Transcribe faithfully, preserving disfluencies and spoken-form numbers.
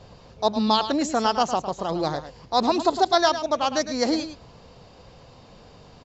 अब मातमी सन्नाटा सा पसरा हुआ है। अब हम सबसे पहले आपको बता दें कि यही